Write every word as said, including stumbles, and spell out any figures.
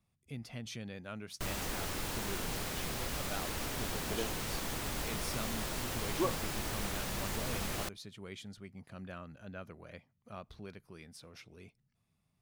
intention and understands how to move about positions. In some situations we can come down one way, in other situations we can come down another way, uh, politically and socially.